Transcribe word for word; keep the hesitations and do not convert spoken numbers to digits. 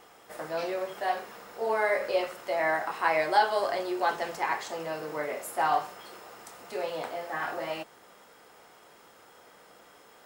familiar with them, or if they're a higher level and you want them to actually know the word itself, doing it in that way.